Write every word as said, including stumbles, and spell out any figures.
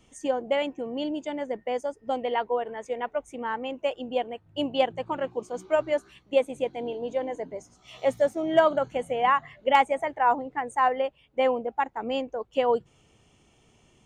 de veintiún mil millones de pesos, donde la gobernación aproximadamente invierte, invierte con recursos propios diecisiete mil millones de pesos. Esto es un logro que se da gracias al trabajo incansable de un departamento que hoy